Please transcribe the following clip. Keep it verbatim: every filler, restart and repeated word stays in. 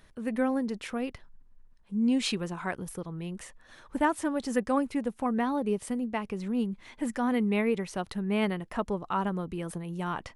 The girl in Detroit? I knew she was a heartless little minx. Without so much as a going through the formality of sending back his ring, has gone and married herself to a man and a couple of automobiles and a yacht.